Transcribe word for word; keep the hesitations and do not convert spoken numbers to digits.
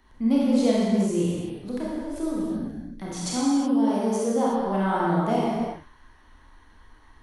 Negligent busy, look at the fool and tell me why it is lit up when I'm not there.